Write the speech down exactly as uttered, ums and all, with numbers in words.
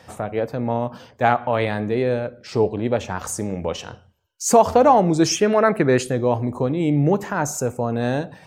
موفقیت ما در آینده شغلی و شخصیمون باشن. ساختار آموزشی ما هم که بهش نگاه میکنیم متاسفانه